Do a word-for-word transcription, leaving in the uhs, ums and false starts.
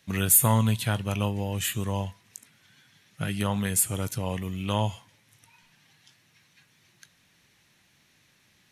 رسان کربلا و عاشورا و ایام اسارت آل الله